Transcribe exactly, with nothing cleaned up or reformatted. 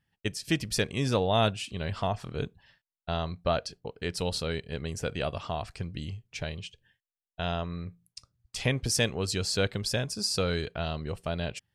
it's fifty percent is a large, you know, half of it. Um, but it's also, it means that the other half can be changed. Um, ten percent was your circumstances. So um, your financial